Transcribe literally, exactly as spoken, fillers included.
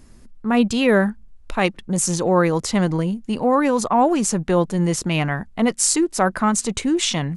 "My dear," piped Missus Oriole timidly, "the Orioles always have built in this manner, and it suits our constitution."